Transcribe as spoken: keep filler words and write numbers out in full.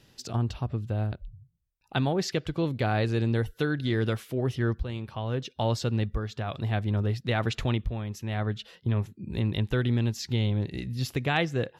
On top of that, I'm always skeptical of guys that in their third year, their fourth year of playing in college, all of a sudden they burst out and they have, you know, they they average twenty points and they average, you know, in, in thirty minutes a game. It, just the guys that